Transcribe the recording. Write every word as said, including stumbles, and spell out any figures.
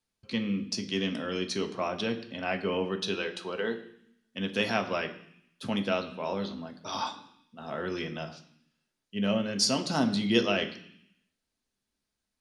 looking to get in early to a project and I go over to their Twitter, and if they have like twenty thousand followers, I'm like, oh, not early enough. You know, and then sometimes you get like